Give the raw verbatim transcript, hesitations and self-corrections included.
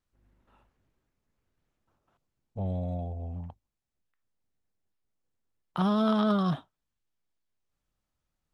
おー。あ